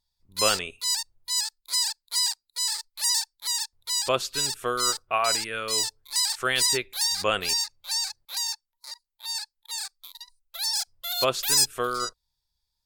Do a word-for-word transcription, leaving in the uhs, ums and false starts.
Bunny. Bustin' Fur Audio, Frantic Bunny. Bustin' Fur